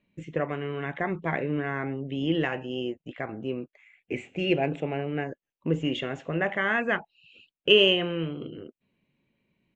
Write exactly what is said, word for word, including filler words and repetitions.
si trovano in una, campa- in una villa di, di cam- di estiva, insomma, una, come si dice, una seconda casa e, mm,